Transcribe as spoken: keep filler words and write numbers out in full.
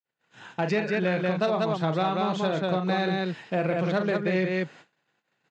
Ayer le contábamos, hablábamos con el responsable de